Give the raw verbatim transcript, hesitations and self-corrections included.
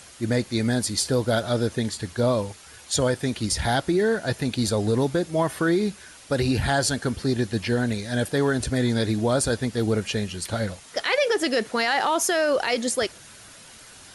you make the amends, he's still got other things to go. So I think he's happier. I think he's a little bit more free, but he hasn't completed the journey. And if they were intimating that he was, I think they would have changed his title. I think that's a good point. I also, I just like,